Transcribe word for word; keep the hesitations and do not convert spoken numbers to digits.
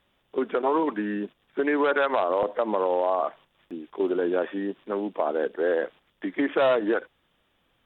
ဟိုကျွန်တော်တို့ဒီဆွေးနွေးပွဲထဲမှာတော့တမတော်ကဒီကိုယ်တည်းရရှိနှုတ်ပါတဲ့အတွက်ဒီကိစ္စရက်